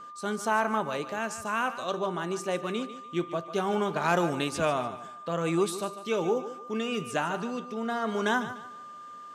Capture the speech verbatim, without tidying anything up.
संसारमा भएका सात अर्ब मानिसलाई पनि यो पत्याउन गाह्रो हुनेछ। तर यो सत्य हो, कुनै जादु टुना मुना